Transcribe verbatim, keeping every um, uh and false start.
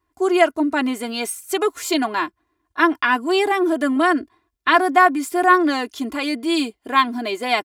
कुरियार कम्पानिजों एसेबो खुसि नङा। आं आगुयै रां होदोंमोन, आरो दा बिसोर आंनो खिन्थायो दि रां होनाय जायाखै!